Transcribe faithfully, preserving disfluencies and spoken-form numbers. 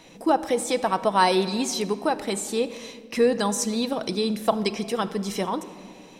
beaucoup apprécié par rapport à Élise, j'ai beaucoup apprécié que dans ce livre, il y ait une forme d'écriture un peu différente.